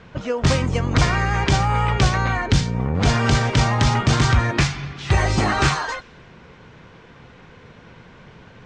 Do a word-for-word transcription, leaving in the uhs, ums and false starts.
You win your mind, oh mind, mind, oh mind, treasure.